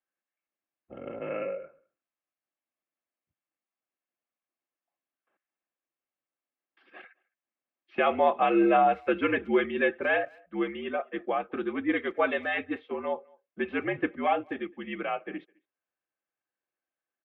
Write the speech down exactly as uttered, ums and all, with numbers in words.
Eh, Siamo alla stagione duemilatré-duemilaquattro. Devo dire che qua le medie sono leggermente più alte ed equilibrate.